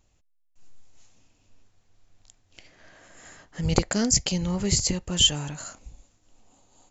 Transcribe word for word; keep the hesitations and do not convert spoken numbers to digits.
американские новости о пожарах